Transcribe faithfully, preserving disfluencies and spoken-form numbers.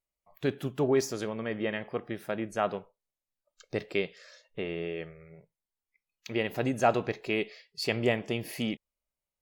E tutto questo secondo me viene ancora più enfatizzato perché eh, viene enfatizzato perché si ambienta in film